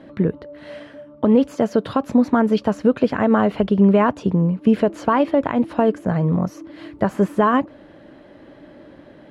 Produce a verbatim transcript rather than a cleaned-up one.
blöd. Und nichtsdestotrotz muss man sich das wirklich einmal vergegenwärtigen, wie verzweifelt ein Volk sein muss, dass es sagt,